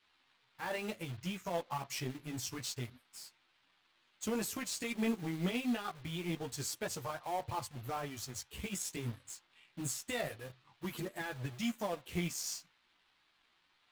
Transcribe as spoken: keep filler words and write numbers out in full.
adding a default option in switch statements. So in a switch statement, we may not be able to specify all possible values as case statements. Instead, we can add the default case